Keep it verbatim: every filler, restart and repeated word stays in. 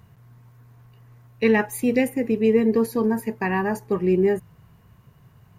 El ábside se divide en dos zonas separadas por líneas de arco.